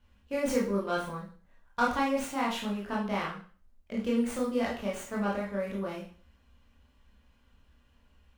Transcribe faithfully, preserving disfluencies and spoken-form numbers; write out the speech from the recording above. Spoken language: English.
Here's your blue muslin. I'll tie your sash when you come down." And giving Sylvia a kiss, her mother hurried away.